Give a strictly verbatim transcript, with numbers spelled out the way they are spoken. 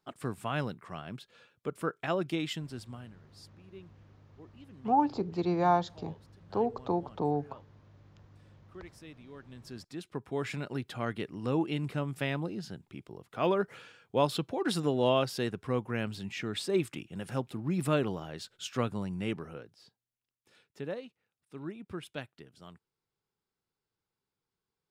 not for violent crimes, but for allegations as minor as speeding or even Мультик making деревяшки. calls to Тук-тук-тук. nine one one for help. Critics say the ordinances disproportionately target low-income families and people of color, while supporters of the law say the programs ensure safety and have helped revitalize struggling neighborhoods. Today, three perspectives on